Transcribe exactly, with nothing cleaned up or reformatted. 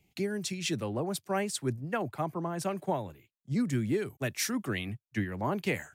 Guarantees you the lowest price with no compromise on quality. You do you. Let TruGreen do your lawn care.